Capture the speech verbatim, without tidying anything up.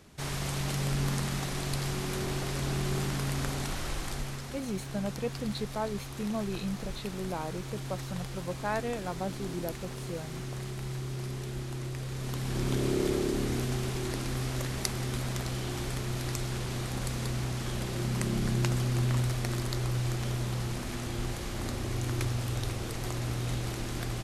Esistono tre principali stimoli intracellulari che possono provocare la vasodilatazione.